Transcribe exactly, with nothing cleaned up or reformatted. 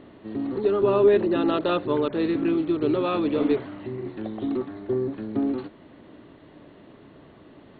You know about it, Janata from a terrible you don't know about your big.